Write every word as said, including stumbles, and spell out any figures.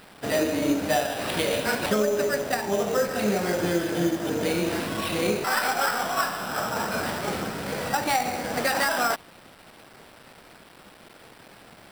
Then the step kick. So what's the first step? Well, the first thing I'm going to do is do the base shake. Okay, I got that part.